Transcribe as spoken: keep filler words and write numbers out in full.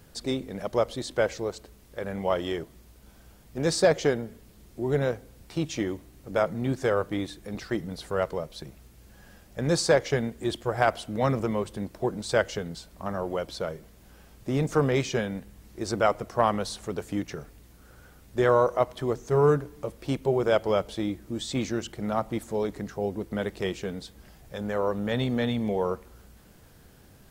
an epilepsy specialist at N Y U. In this section, we're going to teach you about new therapies and treatments for epilepsy. And this section is perhaps one of the most important sections on our website. The information is about the promise for the future. There are up to a third of people with epilepsy whose seizures cannot be fully controlled with medications, and there are many, many more